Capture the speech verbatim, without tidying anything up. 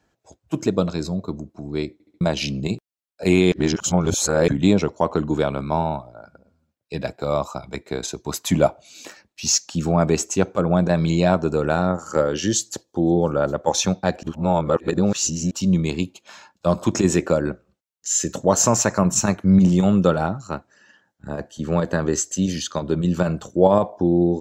pour toutes les bonnes raisons que vous pouvez imaginer. Et mais je, on le sait lire, je crois que le gouvernement euh, est d'accord avec euh, ce postulat, puisqu'ils vont investir pas loin d'un milliard de dollars euh, juste pour la, la portion acquittement physique numérique dans toutes les écoles. C'est trois cent cinquante-cinq millions de dollars euh, qui vont être investis jusqu'en deux mille vingt-trois pour